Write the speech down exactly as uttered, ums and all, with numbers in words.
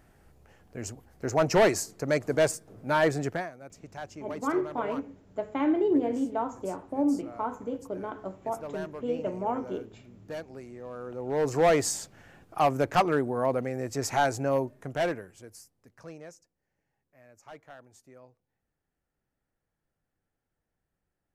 There's, there's one choice to make the best knives in Japan. That's Hitachi Whitestone number one. At one point, the family nearly lost their home because they could not afford to pay the mortgage. The Bentley or the Rolls-Royce of the cutlery world. I mean, it just has no competitors. It's the cleanest, and it's high carbon steel.